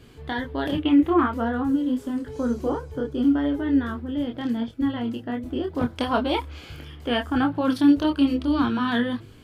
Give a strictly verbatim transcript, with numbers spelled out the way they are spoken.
তারপরে কিন্তু আবারও আমি রিসেন্ড করব। তো তিনবার এবার না হলে এটা ন্যাশনাল আইডি কার্ড দিয়ে করতে হবে। তো এখনও পর্যন্ত কিন্তু আমার